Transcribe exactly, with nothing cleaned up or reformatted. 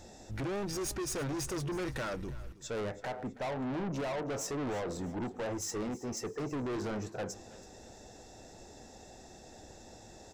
Grandes especialistas do mercado. Isso aí, a capital mundial da celulose. O Grupo R C N tem setenta e dois anos de tradição.